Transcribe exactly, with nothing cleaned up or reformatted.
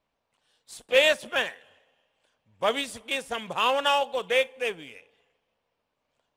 space में भविष्य की संभावनाओं को देखते हुए